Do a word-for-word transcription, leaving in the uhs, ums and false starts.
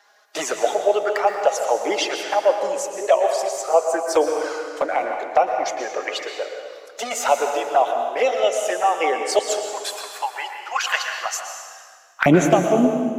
Diese Woche wurde bekannt, dass V W-Chef Herbert Diess in der Aufsichtsratssitzung von einem Gedankenspiel berichtete. Diess hatte demnach mehrere Szenarien zur Zukunft von V W durchrechnen lassen. Eines davon